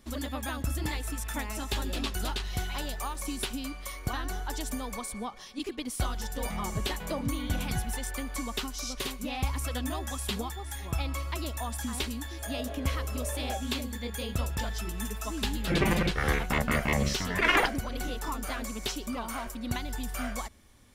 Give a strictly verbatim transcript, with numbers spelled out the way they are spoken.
We're never round cause the niceties cranked off under my gut. I ain't asked who's who, fam, I just know what's what. You could be the sergeant's daughter, but that don't mean your head's resistant to a cuss. Yeah, I said I know what's what, and I ain't asked who's who. Yeah, you can have your say at the end of the day, don't judge me, who the fuck are you? I don't wanna hear calm down, you're a chick, not half of your man and been through what